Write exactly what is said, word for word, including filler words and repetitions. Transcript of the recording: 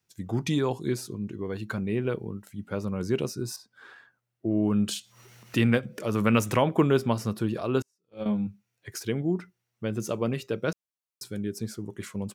wie gut die auch ist und über welche Kanäle und wie personalisiert das ist. Und den, also wenn das ein Traumkunde ist, macht es natürlich alles ähm, extrem gut. Wenn es jetzt aber nicht der Beste ist, wenn die jetzt nicht so wirklich von uns